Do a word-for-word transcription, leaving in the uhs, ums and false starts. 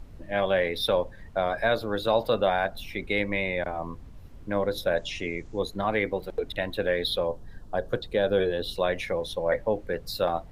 L A. So uh, as a result of that, she gave me um, notice that she was not able to attend today. So I put together this slideshow. So I hope it's uh,